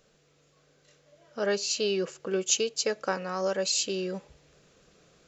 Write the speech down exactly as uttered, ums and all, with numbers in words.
россию включите канал россию